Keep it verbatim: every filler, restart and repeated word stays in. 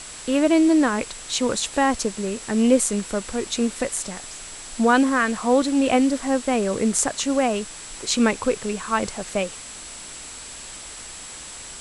Even in the night, she watched furtively and listened for approaching footsteps, one hand holding the end of her veil in such a way that she might quickly hide her face.